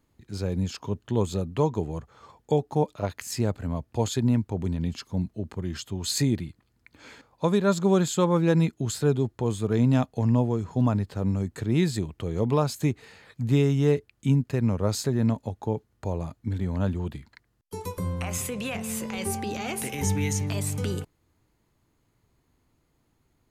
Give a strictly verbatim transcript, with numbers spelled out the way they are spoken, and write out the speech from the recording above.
zajedničko tlo za dogovor oko akcija prema posljednjem pobunjeničkom uporištu u Siriji. Ovi razgovori su obavljeni u sredu upozorenja o novoj humanitarnoj krizi u toj oblasti, gdje je interno raseljeno oko pola miliona ljudi. S B S. S B S. S B S. S B S.